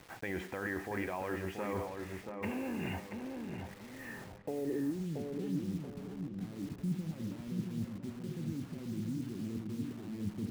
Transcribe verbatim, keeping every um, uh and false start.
I think it was thirty or forty dollars or so.